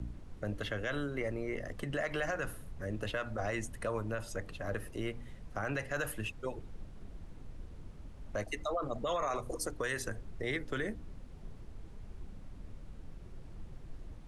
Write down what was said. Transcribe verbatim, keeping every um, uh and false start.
فانت شغال يعني اكيد لاجل هدف، يعني انت شاب عايز تكون نفسك مش عارف ايه، فعندك هدف للشغل. فاكيد طبعا هتدور على فرصه كويسه. ايه بتقول ايه؟